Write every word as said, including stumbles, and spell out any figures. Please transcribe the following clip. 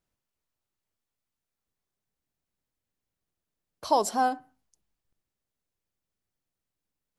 套餐。